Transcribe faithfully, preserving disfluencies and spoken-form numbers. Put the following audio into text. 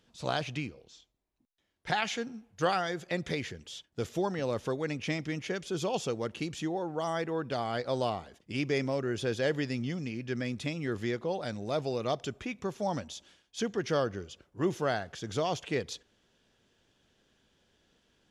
slash deals. Passion, drive, and patience. The formula for winning championships is also what keeps your ride or die alive. eBay Motors has everything you need to maintain your vehicle and level it up to peak performance. Superchargers, roof racks, exhaust kits,